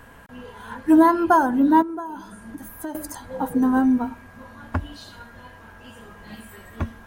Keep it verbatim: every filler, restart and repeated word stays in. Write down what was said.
Remember, remember, the fifth of November.